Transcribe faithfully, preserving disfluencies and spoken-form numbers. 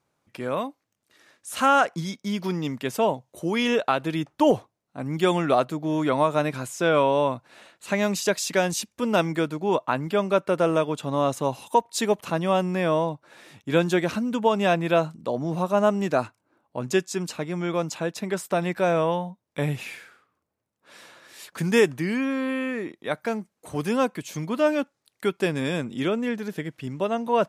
할게요. 사이이구 님께서 고일 아들이 또 안경을 놔두고 영화관에 갔어요. 상영 시작 시간 십 분 남겨두고 안경 갖다 달라고 전화와서 허겁지겁 다녀왔네요. 이런 적이 한두 번이 아니라 너무 화가 납니다. 언제쯤 자기 물건 잘 챙겨서 다닐까요? 에휴. 근데 늘 약간 고등학교, 중고등학교 때는 이런 일들이 되게 빈번한 것